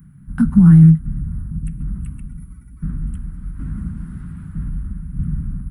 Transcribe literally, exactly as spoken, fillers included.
acquired.